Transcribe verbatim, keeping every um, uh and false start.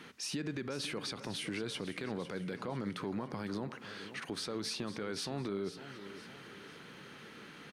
S'il y a des débats sur certains sujets sur lesquels on ne va pas être d'accord, même toi ou moi par exemple, je trouve ça aussi intéressant de...